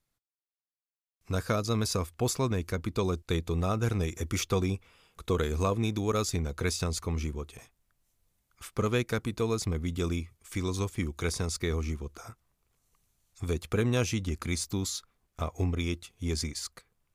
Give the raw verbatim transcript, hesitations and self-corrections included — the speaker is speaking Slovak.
Nachádzame sa v poslednej kapitole tejto nádhernej epištoly, ktorej hlavný dôraz je na kresťanskom živote. V prvej kapitole sme videli filozofiu kresťanského života. Veď pre mňa žiť je Kristus a umrieť je zisk.